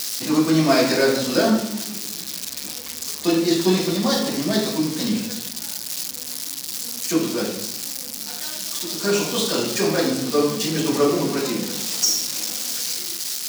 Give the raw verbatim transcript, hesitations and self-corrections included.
Если вы понимаете разницу, да? Кто, если кто не понимает, понимает какую-нибудь конечность. В чем тут разница? Хорошо, кто скажет, в чем разница между врагом и противником?